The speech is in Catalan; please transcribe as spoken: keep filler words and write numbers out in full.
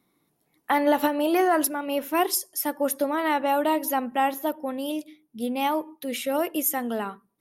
En la família dels mamífers s'acostumen a veure exemplars de conill, guineu, toixó i senglar.